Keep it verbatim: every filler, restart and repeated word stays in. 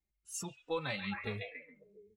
supponente